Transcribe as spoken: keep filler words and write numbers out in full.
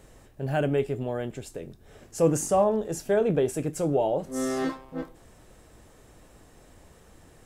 and how to make it more interesting. So the song is fairly basic. It's a waltz.